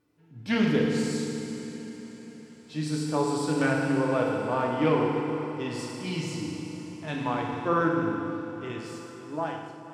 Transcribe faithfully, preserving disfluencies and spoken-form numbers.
Do this. Jesus tells us in Matthew eleven, my yoke is easy and my burden is light.